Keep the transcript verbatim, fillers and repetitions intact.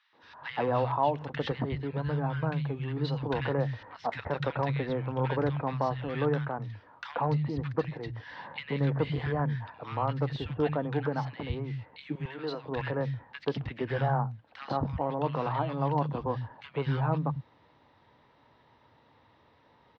ayaa waxaa u suurta gashay ciidamada ammaanka iyo weliba sidoo kale askarta countiga ee ismaamul goboleedka Mombasa ee loo yaqaan county inspectorate inay ka bixiyaan dhammaan dadkii suuqani ku ganacsanayay iyo weliba sidoo kale dadkii deganaa taas oo looga gol ahaa in laga hortago gebi ahaanba